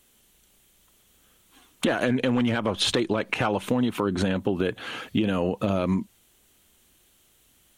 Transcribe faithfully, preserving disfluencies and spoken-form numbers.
Yeah, and, and when you have a state like California, for example, that, you know, um,